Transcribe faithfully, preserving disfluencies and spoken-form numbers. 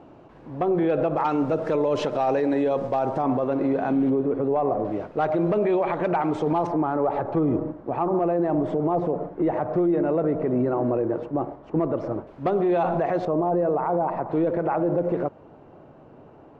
bangiga dabcan dadka loo shaqaalaynayo baaritaan badan iyo amnigooda wuxuu waa la hubiyaa laakiin bangiga waxa ka dhaca musuqmaasuq maana waa xatooyo waxaan u maleynayaa musuqmaasuq iyo xatooyana labay kala yihiin aan u maleynayaa isma isma darsana bangiga dhexe Soomaaliya lacaga xatooyo ka dhacday dadkii